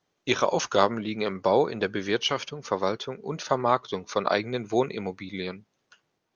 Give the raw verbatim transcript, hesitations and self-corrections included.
Ihre Aufgaben liegen im Bau, in der Bewirtschaftung, Verwaltung und Vermarktung von eigenen Wohnimmobilien.